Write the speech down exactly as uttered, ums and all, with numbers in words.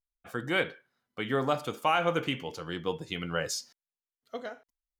for good. But you're left with five other people to rebuild the human race. Okay.